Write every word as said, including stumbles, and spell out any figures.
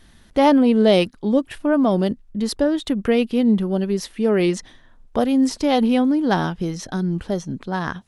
Stanley Lake looked for a moment disposed to break into one of his furies, but instead he only laughed his unpleasant laugh.